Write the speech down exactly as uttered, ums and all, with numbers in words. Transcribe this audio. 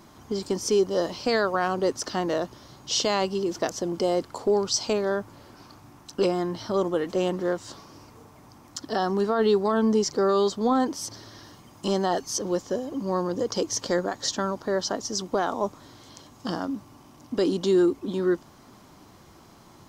As you can see, the hair around it's kind of shaggy. It's got some dead, coarse hair and a little bit of dandruff. Um, we've already wormed these girls once, and that's with a wormer that takes care of external parasites as well. Um, but you do, you re